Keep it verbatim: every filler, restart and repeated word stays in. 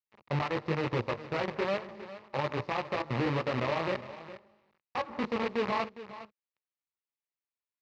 हमारे चैनल को सब्सक्राइब करें और साथ साथ बेल बटन दबा दें। अब कुछ समय के बाद